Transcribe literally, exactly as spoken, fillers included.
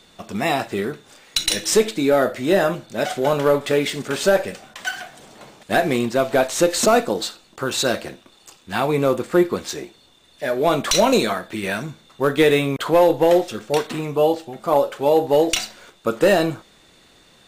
The math here, at sixty R P M, that's one rotation per second. That means I've got six cycles per second. Now we know the frequency. At one twenty R P M, we're getting twelve volts or fourteen volts, we'll call it twelve volts, but then